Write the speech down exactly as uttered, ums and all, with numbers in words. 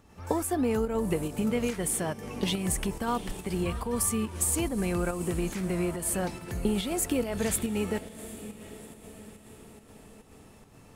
osem evrov devetindevetdeset, ženski top, trije kosi, sedem evrov devetindevetdeset in ženski rebrasti neder